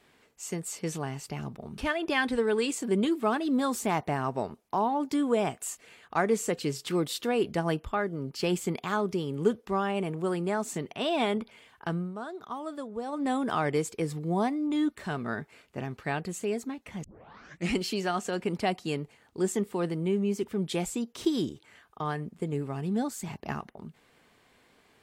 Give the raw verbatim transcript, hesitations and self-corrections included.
since his last album. Counting down to the release of the new Ronnie Milsap album, all duets. Artists such as George Strait, Dolly Parton, Jason Aldean, Luke Bryan, and Willie Nelson. And among all of the well-known artists is one newcomer that I'm proud to say is my cousin. And she's also a Kentuckian. Listen for the new music from Jessie Key on the new Ronnie Milsap album.